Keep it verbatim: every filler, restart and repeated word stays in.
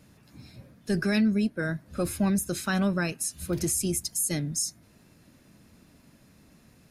The Grim Reaper performs the final rites for deceased Sims.